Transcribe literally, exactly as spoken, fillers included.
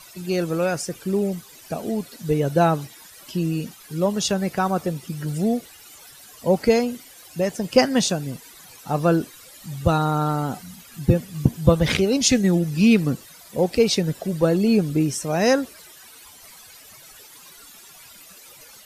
עגל ולא יעשה כלום, טעות בידיו, כי לא משנה כמה אתם תגבו, אוקיי? בעצם כן משנה, אבל ב, ב, במחירים שנהוגים, אוקיי, שמקובלים בישראל,